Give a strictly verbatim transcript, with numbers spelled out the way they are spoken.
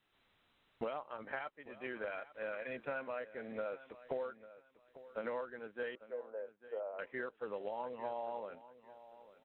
Well, I'm happy to do that. Uh, anytime I can uh, support an organization that's uh, here for the long haul and